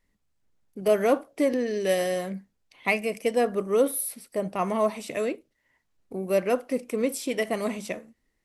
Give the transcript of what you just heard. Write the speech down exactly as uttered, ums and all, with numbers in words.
جربت ال حاجة كده بالرز كان طعمها وحش قوي، وجربت الكميتشي ده كان وحش قوي.